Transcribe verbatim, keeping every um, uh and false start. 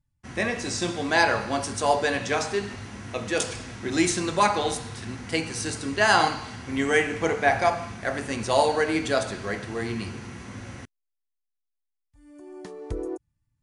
Then it's a simple matter, once it's all been adjusted, of just releasing the buckles to take the system down. When you're ready to put it back up, everything's already adjusted right to where you need it.